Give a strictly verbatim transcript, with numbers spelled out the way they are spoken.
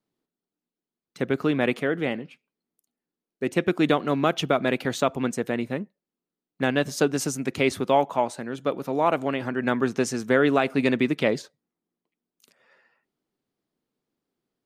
typically Medicare Advantage. They typically don't know much about Medicare supplements, if anything. Now, so this isn't the case with all call centers, but with a lot of one eight hundred numbers, this is very likely going to be the case.